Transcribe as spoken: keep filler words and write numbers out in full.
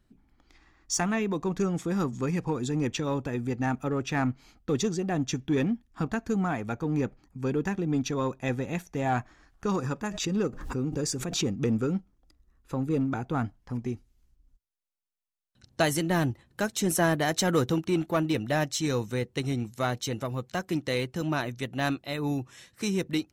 Sáng nay, Bộ Công Thương phối hợp với Hiệp hội Doanh nghiệp châu Âu tại Việt Nam Eurocharm tổ chức diễn đàn trực tuyến Hợp tác thương mại và công nghiệp với đối tác Liên minh châu Âu E V F T A, cơ hội hợp tác chiến lược hướng tới sự phát triển bền vững. Phóng viên Bá Toàn thông tin. Tại diễn đàn, các chuyên gia đã trao đổi thông tin quan điểm đa chiều về tình hình và triển vọng hợp tác kinh tế thương mại Việt Nam-e u khi Hiệp định